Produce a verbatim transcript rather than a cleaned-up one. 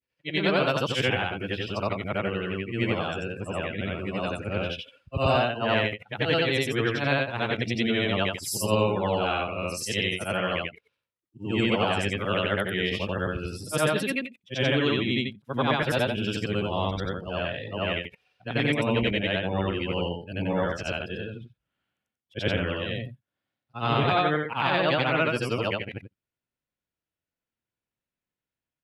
因为我just should have been just talking about it really realize it, because I didn't realize it first. But like, I feel like if we were trying to have a continuing like, slow rollout of cities that are like, utilizing it for like recreational purposes. So I just generally be, from my perspective, just good long term play. Like, I think it's only going to make more legal and more accepted. Generally. Um, however, I don't know if this is